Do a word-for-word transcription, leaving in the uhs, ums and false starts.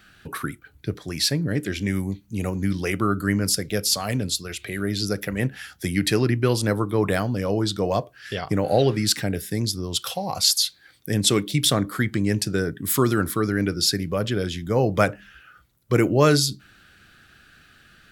creep to policing, right? There's new, you know, new labor agreements that get signed. And so there's pay raises that come in. The utility bills never go down. They always go up. Yeah. You know, all of these kind of things, those costs. And so it keeps on creeping into the further and further into the city budget as you go. But, but it was